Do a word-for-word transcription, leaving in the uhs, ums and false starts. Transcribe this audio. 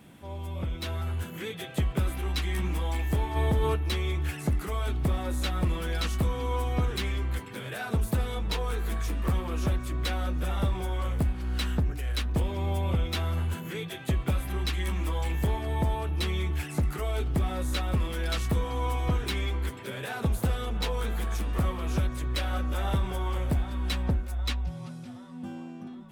Видеть тебя с другим, но водник закроет глаза, но я школьник. Когда рядом с тобой, хочу провожать тебя домой. Мне больно видеть тебя с другим, но водник закроет глаза, но я школьник. Когда рядом с тобой, хочу провожать тебя домой.